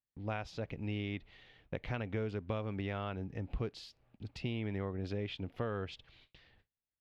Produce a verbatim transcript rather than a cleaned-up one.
last second need that kind of goes above and beyond and, and puts the team and the organization first.